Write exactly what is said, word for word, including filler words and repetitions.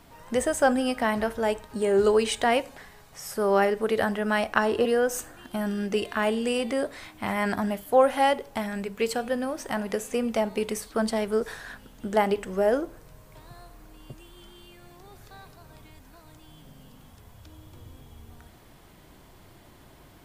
This is something a kind of like yellowish type, so I will put it under my eye areas and the eyelid and on my forehead and the bridge of the nose, and with the same damp beauty sponge I will blend it well.